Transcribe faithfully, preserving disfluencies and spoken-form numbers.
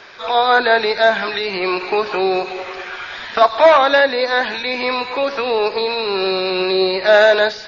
قال لأهلهم كثوا فقال لأهلهم كثوا إني آنست